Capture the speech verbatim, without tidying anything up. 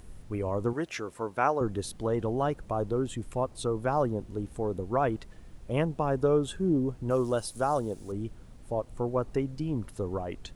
We are the richer for valor displayed alike by those who fought so valiantly for the right, and by those who, no less valiantly, fought for what they deemed the right.